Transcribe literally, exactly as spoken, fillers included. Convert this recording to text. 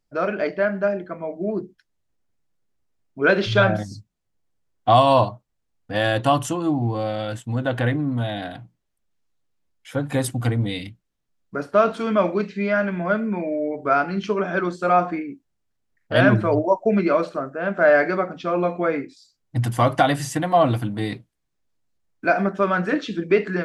دار الايتام ده اللي كان موجود، ولاد اه الشمس. آه. آه، طه دسوقي واسمه ايه ده كريم، آه، مش فاكر كان اسمه كريم ايه. بس طه دسوقي موجود فيه يعني مهم، وبقى عاملين شغل حلو الصراحه فيه. حلو فاهم؟ ده. فهو كوميدي اصلا، فاهم؟ فهيعجبك ان شاء الله كويس. انت اتفرجت عليه في السينما ولا في البيت؟ لا، ما اتف- ما نزلش في البيت،